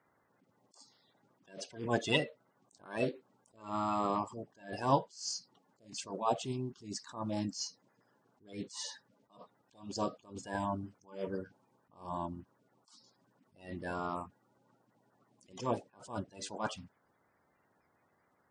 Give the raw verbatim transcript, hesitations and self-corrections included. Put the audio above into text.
that's pretty much it. All right. Uh, hope that helps. Thanks for watching. Please comment, rate, up, thumbs up, thumbs down, whatever. Um, and uh, enjoy. Have fun. Thanks for watching.